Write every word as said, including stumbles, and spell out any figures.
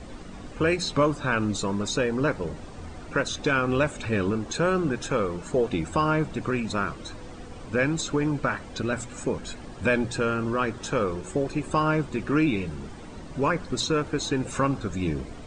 Place both hands on the same level. Press down left heel and turn the toe forty-five degrees out. Then swing back to left foot, then turn right toe forty-five degree in. Wipe the surface in front of you.